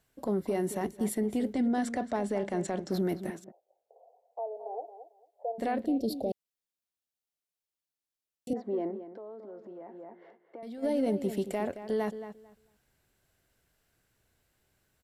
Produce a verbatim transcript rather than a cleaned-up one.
confianza y sentirte más capaz de alcanzar tus metas. Centrarte en tus cualidades bien todos los días te ayuda a identificar las